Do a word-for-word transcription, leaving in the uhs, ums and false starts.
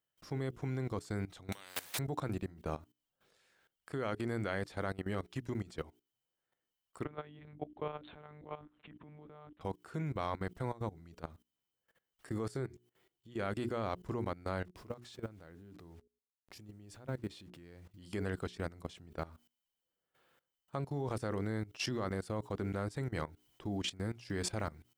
품에 품는 것은 정말 행복한 일입니다. 그 아기는 나의 자랑이며 기쁨이죠. 그러나 이 행복과 사랑과 기쁨보다 더 큰 마음의 평화가 옵니다. 그것은 이 아기가 앞으로 만날 불확실한 날들도 주님이 살아계시기에 이겨낼 것이라는 것입니다. 한국어 가사로는 주 안에서 거듭난 생명, 도우시는 주의 사랑,